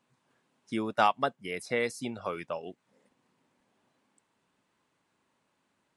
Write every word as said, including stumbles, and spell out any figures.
要搭乜嘢車先去到